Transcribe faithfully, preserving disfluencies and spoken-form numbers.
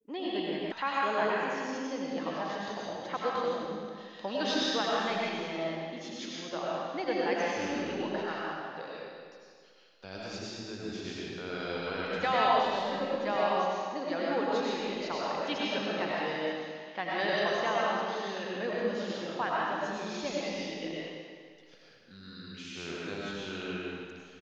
那个年代，它和来自星星的你好像是同差不多同同一个时段，就那几年一起出的。那个来自星星的你我看了，对，来自星星的你是觉得比较那个比较那个比较弱智一点，稍微继承者会感觉感觉好像就是没有这么玄幻，比较接近现实一点。嗯，是，但是